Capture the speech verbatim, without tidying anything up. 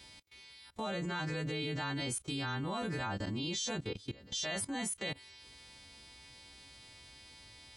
Pored nagrade jedanaesti januar grada Niša dve hiljade šesnaeste.